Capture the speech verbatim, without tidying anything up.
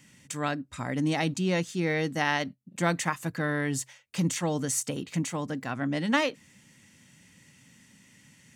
drug part and the idea here that drug traffickers control the state, control the government. And I